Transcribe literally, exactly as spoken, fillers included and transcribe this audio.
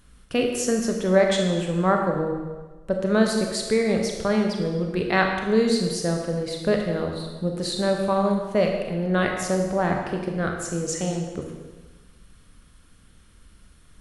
Kate's sense of direction was remarkable, but the most experienced plainsman would be apt to lose himself in these foothills, with the snow falling thick and the night so black he could not see his hand before.